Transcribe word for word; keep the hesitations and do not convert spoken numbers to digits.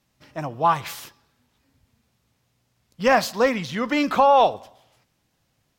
and a wife. Yes, ladies, you're being called.